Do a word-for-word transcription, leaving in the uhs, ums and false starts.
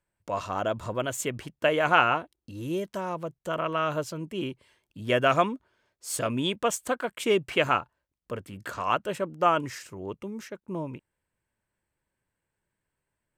उपहारभवनस्य भित्तयः एतावत् तरलाः सन्ति यदहं समीपस्थकक्षेभ्यः प्रतिघातशब्दान् श्रोतुं शक्नोमि।